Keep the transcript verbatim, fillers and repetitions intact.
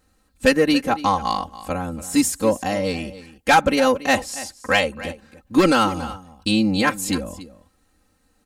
Federica R, Francisco A, Gabriel S, Greg, Gunnar, Ignacio.